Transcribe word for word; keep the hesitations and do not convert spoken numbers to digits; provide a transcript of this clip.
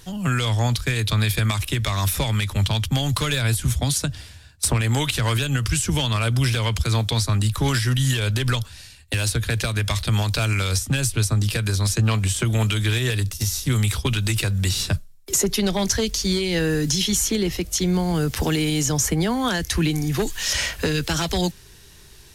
Leur rentrée est en effet marquée par un fort mécontentement, colère et souffrance sont les mots qui reviennent le plus souvent dans la bouche des représentants syndicaux. Julie Desblancs est la secrétaire départementale S N E S, le syndicat des enseignants du second degré. Elle est ici au micro de D quatre B. C'est une rentrée qui est euh, difficile effectivement pour les enseignants à tous les niveaux euh, par rapport au